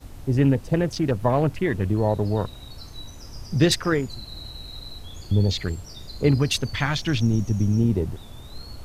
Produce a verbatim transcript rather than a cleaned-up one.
is in the tendency to volunteer to do all the work. This creates ministry in which the pastors need to be needed